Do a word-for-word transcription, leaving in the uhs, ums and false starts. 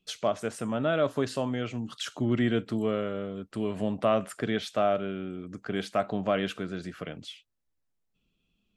espaço dessa maneira, ou foi só mesmo redescobrir a tua, tua vontade de querer estar, de querer estar com várias coisas diferentes?